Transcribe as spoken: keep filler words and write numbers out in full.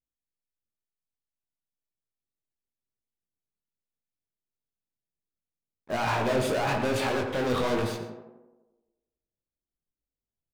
أحداث أحداث حاجات تانية خالص.